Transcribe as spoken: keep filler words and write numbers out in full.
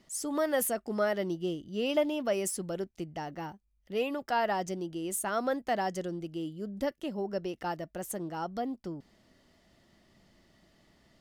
ಸುಮನಸ ಕುಮಾರನಿಗೆ ಏಳನೇ ವಯಸ್ಸು ಬರುತ್ತಿದ್ದಾಗ ರೇಣುಕರಾಜನಿಗೆ ಸಾಮಂತರಾಜರೊಂದಿಗೆ ಯುದ್ಧಕ್ಕೆ ಹೋಗಬೇಕಾದ ಪ್ರಸಂಗ ಬಂತು.